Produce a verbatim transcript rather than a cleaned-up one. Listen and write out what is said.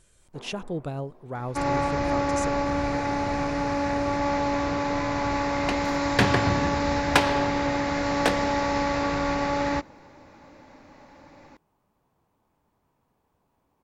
The chapel bell roused everything fantasy.